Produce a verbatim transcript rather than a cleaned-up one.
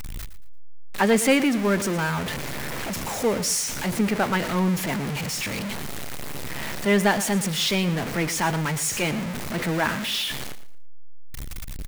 As I say these words aloud, of course, I think about my own family history. There's that sense of shame that breaks out on my skin like a rash.